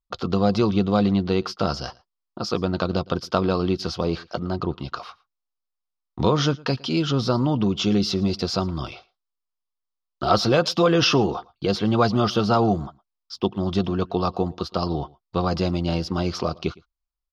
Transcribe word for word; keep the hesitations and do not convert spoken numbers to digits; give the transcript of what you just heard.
кто доводил едва ли не до экстаза, особенно когда представлял лица своих одногруппников. Боже, какие же зануды учились вместе со мной. «Наследство лишу, если не возьмешься за ум», — стукнул дедуля кулаком по столу, выводя меня из моих сладких